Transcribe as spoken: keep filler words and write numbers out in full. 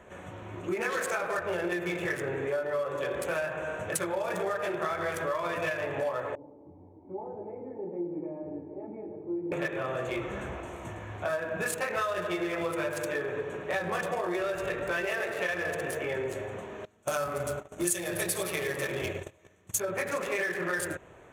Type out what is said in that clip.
We never stop working on new features in the Unreal Engine. It's a, it's a always work in progress. We're always adding more. So one of the major new things we've added is ambient occlusion technology. Uh, this technology enables us to add much more realistic dynamic shadows to scenes um, using a pixel shader technique. So pixel shader traverses